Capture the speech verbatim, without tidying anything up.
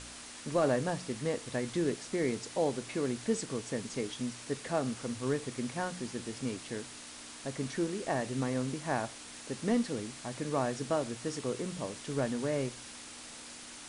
And while I must admit that I do experience all the purely physical sensations that come from horrific encounters of this nature, I can truly add in my own behalf that mentally I can rise above the physical impulse to run away.